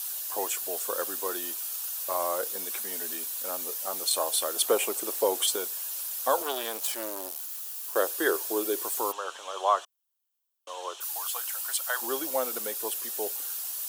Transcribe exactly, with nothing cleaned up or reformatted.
approachable for everybody uh, in the community and on the on the south side, especially for the folks that aren't really into craft beer, where they prefer American Light Lager. You know, at the Coors Light Drinkers, I really wanted to make those people